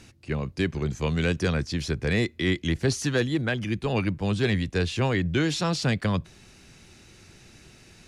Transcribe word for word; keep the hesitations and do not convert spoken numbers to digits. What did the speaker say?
qui ont opté pour une formule alternative cette année. Et les festivaliers, malgré tout, ont répondu à l'invitation et deux cent cinquante